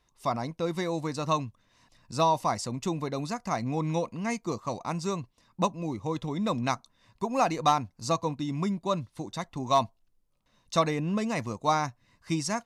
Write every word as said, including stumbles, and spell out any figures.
phản ánh tới vê o vê Giao thông. Do phải sống chung với đống rác thải ngồn ngộn ngay cửa khẩu An Dương, bốc mùi hôi thối nồng nặc, cũng là địa bàn do công ty Minh Quân phụ trách thu gom. Cho đến mấy ngày vừa qua, khi rác